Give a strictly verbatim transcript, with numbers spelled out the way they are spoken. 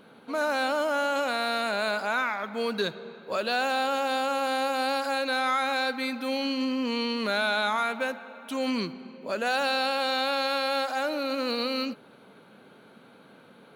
ما أعبد ولا أنا عابد ما عبدتم ولا